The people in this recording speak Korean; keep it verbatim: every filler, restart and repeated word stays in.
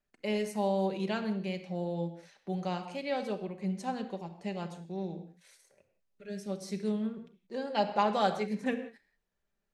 에서 일하는 게 더 뭔가 캐리어적으로 괜찮을 것 같아가지고 그래서 지금은 나, 나도 아직은